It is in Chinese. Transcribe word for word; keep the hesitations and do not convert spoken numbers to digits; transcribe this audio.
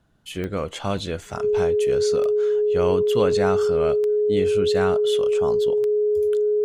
虚构超级反派角色由作家和艺术家所创作。